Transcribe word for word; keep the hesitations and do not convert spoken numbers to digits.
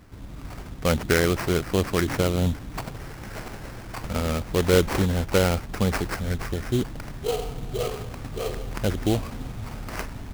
Bunch Berry listed at four forty-seven. Uh, four bed, two and a half bath, twenty-six hundred square feet. Has a pool.